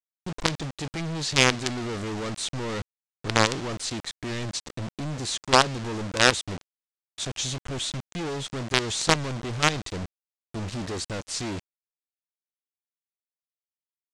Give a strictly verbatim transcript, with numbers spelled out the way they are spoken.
the point of dipping his hands in the river once more, when all at once he experienced an indescribable embarrassment, such as a person feels when there is someone behind him whom he does not see.